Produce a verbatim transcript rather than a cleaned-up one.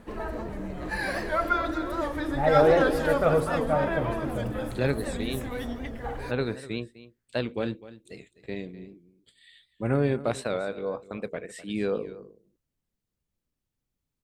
Claro que sí, claro que sí, tal cual. Este, bueno, a mí me pasa algo bastante parecido.